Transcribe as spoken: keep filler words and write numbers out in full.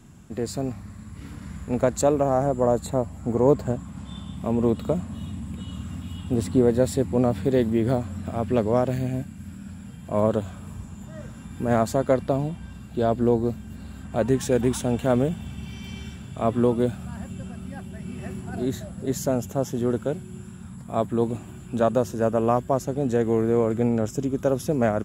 Plantation इनका चल रहा है, बड़ा अच्छा ग्रोथ है अमरूद का, जिसकी वजह से पुनः फिर एक बीघा आप लगवा रहे हैं। और मैं आशा करता हूं कि आप लोग अधिक से अधिक संख्या में आप लोग इस इस संस्था से जुड़कर आप लोग ज़्यादा से ज़्यादा लाभ पा सकें। जय गुरुदेव ऑर्गेनिक नर्सरी की तरफ से मैं